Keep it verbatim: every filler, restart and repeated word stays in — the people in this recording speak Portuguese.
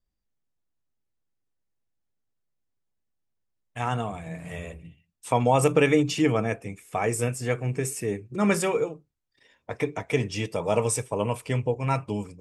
Ah, não, é, é famosa preventiva, né? Tem, faz antes de acontecer. Não, mas eu, eu ac- acredito, agora você falando, eu fiquei um pouco na dúvida.